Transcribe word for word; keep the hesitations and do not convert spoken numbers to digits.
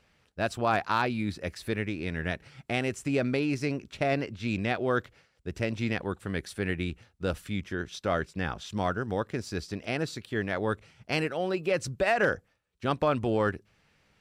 That's why I use Xfinity Internet, and it's the amazing ten G network. The ten G network from Xfinity, the future starts now. Smarter, more consistent, and a secure network, and it only gets better. Jump on board.